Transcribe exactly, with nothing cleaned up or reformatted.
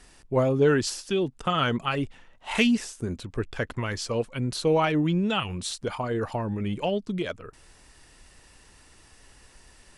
While there is still time, I hasten to protect myself, and so I renounce the higher harmony altogether.